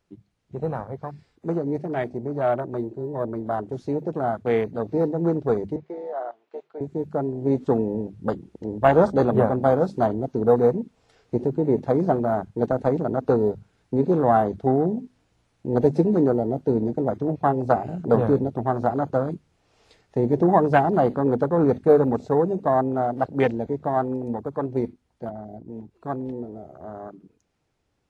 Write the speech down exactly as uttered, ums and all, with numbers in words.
như thế nào hay không? Bây giờ như thế này thì bây giờ đó mình cứ ngồi mình bàn chút xíu, tức là về đầu tiên nó nguyên thủy cái cái cái cái, cái con vi trùng bệnh virus, đây là một yeah. con virus này nó từ đâu đến? Thì thưa quý vị thấy rằng là người ta thấy là nó từ những cái loài thú, người ta chứng minh là nó từ những cái loài thú hoang dã. Đầu yeah. tiên nó từ hoang dã nó tới. Thì cái thú hoang dã này con người ta có liệt kê ra một số những con, đặc biệt là cái con một cái con vịt, con